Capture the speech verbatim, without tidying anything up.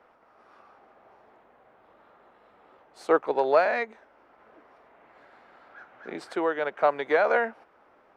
Circle the leg. These two are going to come together.